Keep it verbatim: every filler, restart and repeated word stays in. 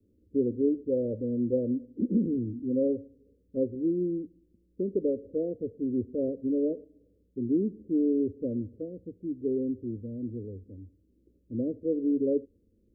did a great job. And, um, you know, as we think about prophecy, we thought, you know what, we need to, from prophecy, go into evangelism. And that's what we'd like